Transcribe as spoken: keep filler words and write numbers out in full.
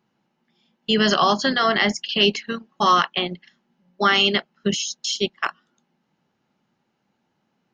He was also known as Kay Tung Kwa and Wine Pushchika.